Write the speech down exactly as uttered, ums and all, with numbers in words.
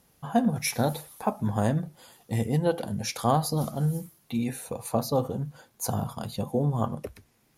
Heimatstadt Pappenheim erinnert eine Straße an die Verfasserin zahlreicher Romane.